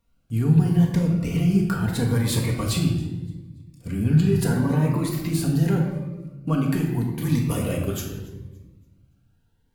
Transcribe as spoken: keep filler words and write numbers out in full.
यो महिना त धेरै खर्च गरिसकेपछि ऋणले चर्मराएको स्थिति सम्झेर म निकै उद्वेलित भइरहेको छु।